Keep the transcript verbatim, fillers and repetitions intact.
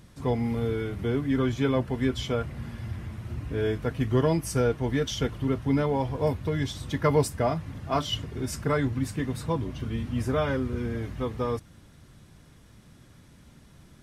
Był i rozdzielał powietrze, takie gorące powietrze, które płynęło, o to jest ciekawostka, aż z krajów Bliskiego Wschodu, czyli Izrael, prawda.